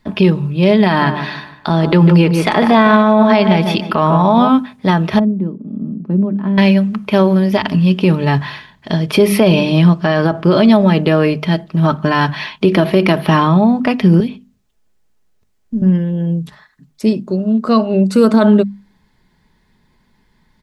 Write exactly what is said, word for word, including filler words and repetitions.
Kiểu như là, ờ, đồng nghiệp xã giao hay là chị có làm thân được với một ai không? Theo dạng như kiểu là ờ, chia sẻ hoặc là gặp gỡ nhau ngoài đời thật hoặc là đi cà phê cà pháo các thứ ấy. Ừm, chị cũng không chưa thân được